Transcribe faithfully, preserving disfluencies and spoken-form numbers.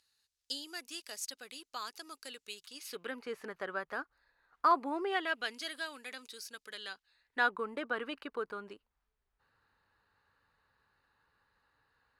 ఈ మధ్యే కష్టపడి పాత మొక్కలు పీకి శుభ్రం చేసిన తర్వాత, ఆ భూమి అలా బంజరుగా ఉండడం చూసినప్పుడల్లా నా గుండె బరువెక్కిపోతోంది.